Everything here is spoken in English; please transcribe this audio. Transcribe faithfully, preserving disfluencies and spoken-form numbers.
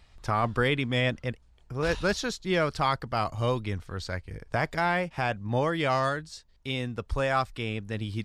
Tom Brady, man. And let, let's just, you know, talk about Hogan for a second. That guy had more yards in the playoff game than he